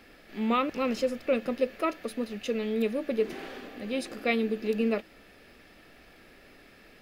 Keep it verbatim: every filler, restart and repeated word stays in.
Мам, ладно, сейчас откроем комплект карт, посмотрим, что нам мне выпадет. Надеюсь, какая-нибудь легендарная.